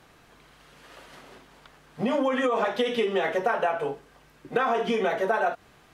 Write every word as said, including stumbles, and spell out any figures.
ni woli yo hakeke mi aketa dato na haji mi aketa dato